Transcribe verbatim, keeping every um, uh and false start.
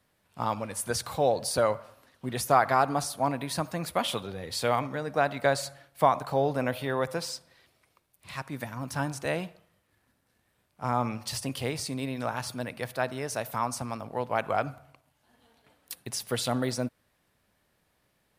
um, when it's this cold. So we just thought God must want to do something special today. So I'm really glad you guys fought the cold and are here with us. Happy Valentine's Day. Um, just in case you need any last-minute gift ideas, I found some on the World Wide Web. It's for some reason